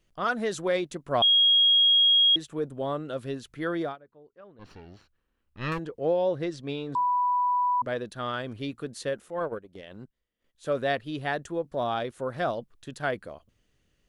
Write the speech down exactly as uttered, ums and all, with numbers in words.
On his way to Prague, with one of his periodical illnesses, and all his means by the time he could set forward again, so that he had to apply for help to Tycho.